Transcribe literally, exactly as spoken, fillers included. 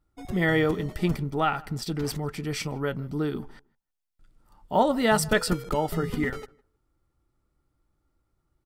Mario in pink and black instead of his more traditional red and blue. All of the aspects of golf are here.